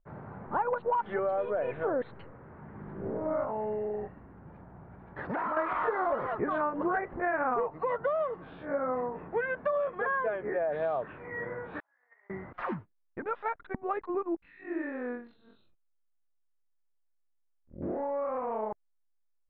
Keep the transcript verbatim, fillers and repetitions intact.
I was watching you are right, first. Well... My you know, I'm right now. So... What are you doing, man? Next time that helps. You're acting like little kids. Whoa.